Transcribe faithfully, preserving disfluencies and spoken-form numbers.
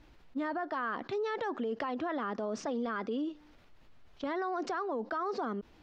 ညာဘက်ကထညာတုတ်ကလေးကင်ထွက်လာတော့စိန်လာသည်ရန်လုံးအကြောင်းကိုကောင်းစွာ